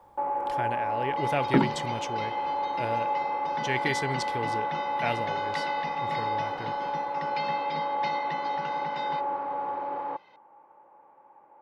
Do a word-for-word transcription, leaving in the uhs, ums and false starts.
kind of alley without giving too much away. Uh, J K. Simmons kills it, as always. Incredible actor.